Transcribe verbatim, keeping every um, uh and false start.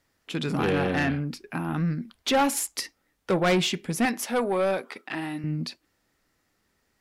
designer, yeah. and um, just the way she presents her work and